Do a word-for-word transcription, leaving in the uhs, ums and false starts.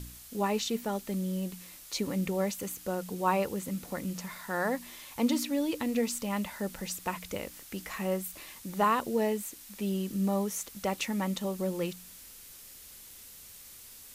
why she felt the need to endorse this book, why it was important to her, and just really understand her perspective, because that was the most detrimental relation